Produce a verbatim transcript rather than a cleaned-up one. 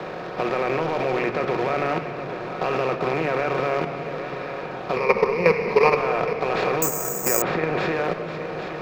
el de la nova mobilitat urbana, el de l'economia verda, el de l'economia vinculada a la salut i a la ciència,